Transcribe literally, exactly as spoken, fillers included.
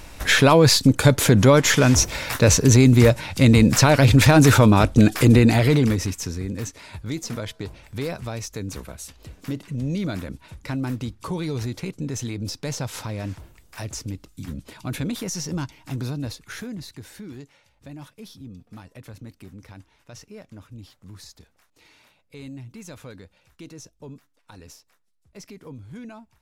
schlauesten Köpfe Deutschlands. Das sehen wir in den zahlreichen Fernsehformaten, in denen er regelmäßig zu sehen ist. Wie zum Beispiel Wer weiß denn sowas? Mit niemandem kann man die Kuriositäten des Lebens besser feiern als mit ihm. Und für mich ist es immer ein besonders schönes Gefühl, wenn auch ich ihm mal etwas mitgeben kann, was er noch nicht wusste. In dieser Folge geht es um alles. Es geht um Hühner,